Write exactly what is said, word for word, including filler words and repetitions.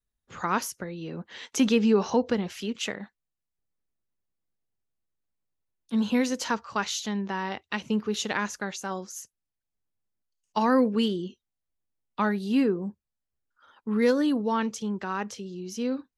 prosper you, to give you a hope and a future. And here's a tough question that I think we should ask ourselves. Are we, are you really wanting God to use you?